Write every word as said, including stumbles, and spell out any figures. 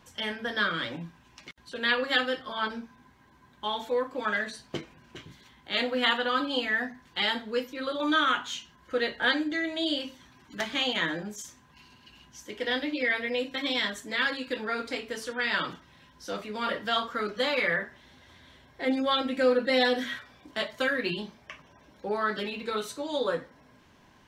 and the nine. So now we have it on all four corners, and we have it on here, and with your little notch, put it underneath the hands. Stick it under here, underneath the hands. Now you can rotate this around. So if you want it Velcroed there, and you want them to go to bed at thirty, or they need to go to school at